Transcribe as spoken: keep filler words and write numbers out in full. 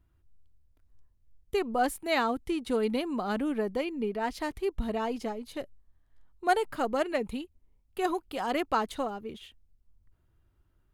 તે બસને આવતી જોઈને મારું હૃદય નિરાશાથી ભરાઈ જાય છે. મને ખબર નથી કે હું ક્યારે પાછો આવીશ.